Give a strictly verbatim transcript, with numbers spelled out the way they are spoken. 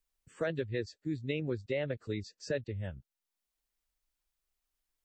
friend of his, whose name was Damocles, said to him,